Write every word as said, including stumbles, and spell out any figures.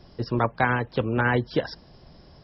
สำหรับการจำหน่ายเชี่ย